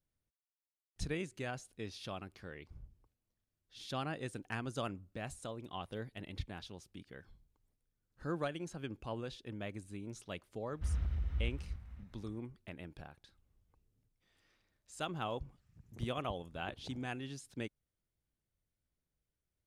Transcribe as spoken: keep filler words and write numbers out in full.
Today's guest is Shauna Curry. Shauna is an Amazon best-selling author and international speaker. Her writings have been published in magazines like Forbes, Inc, Bloom, and Impact. Somehow, beyond all of that, she manages to make